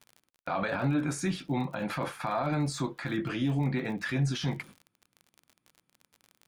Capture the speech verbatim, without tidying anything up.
Dabei handelt es sich um ein Verfahren zur Kalibrierung der intrinsischen